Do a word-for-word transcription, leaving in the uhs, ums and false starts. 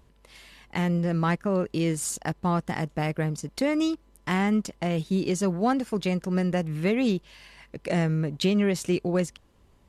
And uh, Michael is a partner at Bagram's Attorney, and uh, he is a wonderful gentleman that very um, generously always